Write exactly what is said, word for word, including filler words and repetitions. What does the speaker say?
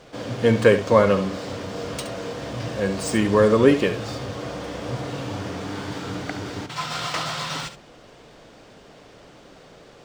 intake plenum and see where the leak is.